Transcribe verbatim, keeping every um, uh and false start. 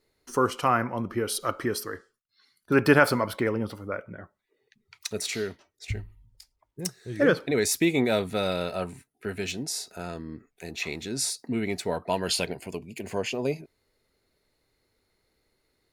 first time on the P S uh, P S three, because it did have some upscaling and stuff like that in there. That's true. That's true. Yeah, it is. Anyway, speaking of uh, of revisions um, and changes, moving into our bummer segment for the week, unfortunately.